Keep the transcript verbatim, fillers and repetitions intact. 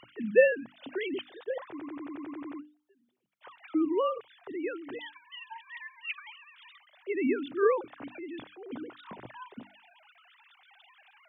It is girl.